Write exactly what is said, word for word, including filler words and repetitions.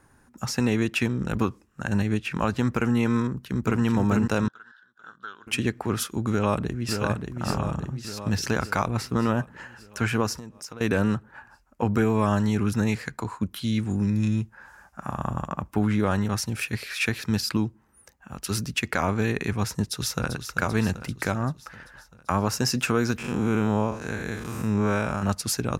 asi největším, nebo ne největším, ale tím prvním, tím prvním momentem byl určitě kurz u Gwilla Daviesa, Smysly a káva se jmenuje, což je vlastně celý den objevování různých jako chutí, vůní a, a používání vlastně všech, všech smyslů, co se týče kávy i vlastně co se co kávy co netýká. Co se, co se, a vlastně si člověk začne uvědomovat, na co si dá